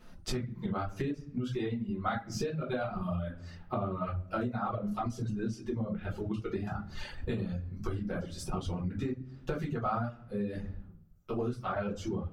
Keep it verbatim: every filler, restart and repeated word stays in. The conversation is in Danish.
tænkte, det var fedt, nu skal jeg ind i en marketing center der, og, og, og ind og arbejde med fremtidsledelse, det må have fokus på det her, øh, på hele bæredygtighedsdagsordenen. Men det, der fik jeg bare øh, røde streger retur.